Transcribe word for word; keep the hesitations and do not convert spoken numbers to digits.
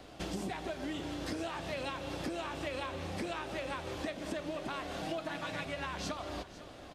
C'est de lui, crasera, crasera, crasera. Depuis ces montagnes, montagnes va gagner l'argent.